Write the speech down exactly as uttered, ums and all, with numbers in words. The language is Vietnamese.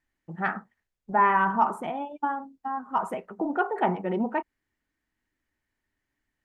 chẳng hạn, và họ sẽ, ơ, ơ, họ sẽ cung cấp tất cả những cái đấy một cách